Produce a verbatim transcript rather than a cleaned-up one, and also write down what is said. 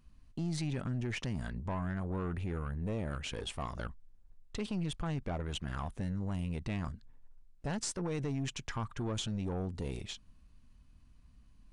Easy to understand, barring a word here and there, says Father, taking his pipe out of his mouth and laying it down. That's the way they used to talk to us in the old days.